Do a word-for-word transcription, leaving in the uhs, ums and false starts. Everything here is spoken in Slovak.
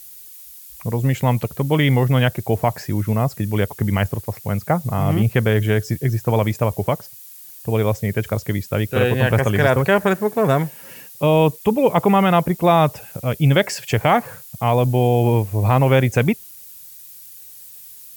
Rozmýšľam, tak to boli možno nejaké Kofaxy už u nás, keď boli ako keby majstrovstvá Slovenska na mm. Vínchebe, že existovala výstava Kofax. To boli vlastne tečkárske výstavy, ktoré potom prestali existovať. To je nejaká skrátka, predpokladám? Uh, to bolo, ako máme napríklad Invex v Čechách, alebo v Hanoveri Cebit.